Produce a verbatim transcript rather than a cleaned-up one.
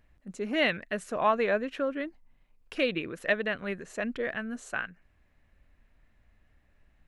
And to him, as to all the other children, Katie was evidently the center and the sun.